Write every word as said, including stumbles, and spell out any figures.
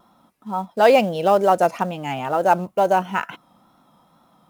ฮะ แล้วอย่างงี้เรา เราจะทำยังไงอะ? เราจะ เราจะหา